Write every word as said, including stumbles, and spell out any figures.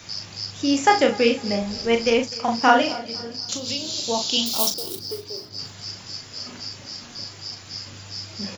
He is such a brave man when there is compelling evidence proving walking also is safer.